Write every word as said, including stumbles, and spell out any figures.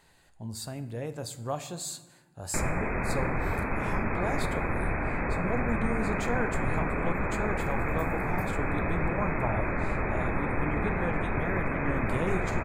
on the same day. That's Rosh's uh, symbol. So how blessed are we? So what do we do as a church? We help your local church, help your local pastor, get be more involved. Uh, when you're getting ready to get married, when you're engaged,